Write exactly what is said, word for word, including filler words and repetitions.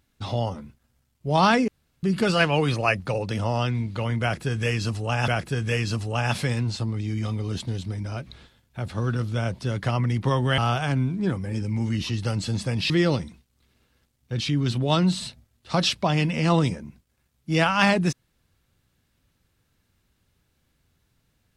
Hawn. Why? Because I've always liked Goldie Hawn, going back to the days of Laugh, back to the days of Laugh-In. Some of you younger listeners may not have heard of that uh, comedy program. Uh, and, you know, many of the movies she's done since then. She's revealing that she was once touched by an alien. Yeah, I had this